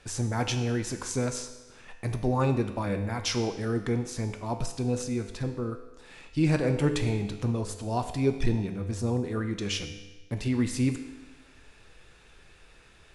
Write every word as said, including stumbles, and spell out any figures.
this imaginary success, and blinded by a natural arrogance and obstinacy of temper, he had entertained the most lofty opinion of his own erudition, and he received